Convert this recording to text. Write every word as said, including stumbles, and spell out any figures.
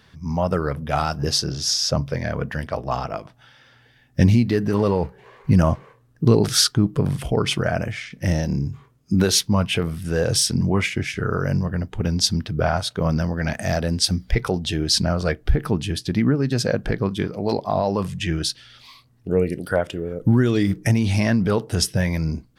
Mother of God, this is something I would drink a lot of. And he did the little, you know, little scoop of horseradish and this much of this and Worcestershire, and we're going to put in some Tabasco, and then we're going to add in some pickle juice. And I was like, pickle juice? Did he really just add pickle juice? A little olive juice. Really getting crafty with it. Really. And he hand built this thing, and